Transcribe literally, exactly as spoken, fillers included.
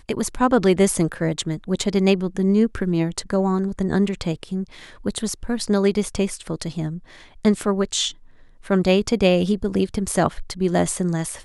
It was probably this encouragement which had enabled the new premier to go on with an undertaking which was personally distasteful to him, and for which, from day to day, he believed himself to be less and less